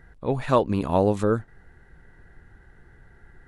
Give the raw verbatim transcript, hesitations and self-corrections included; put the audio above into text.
Oh, help me, Oliver.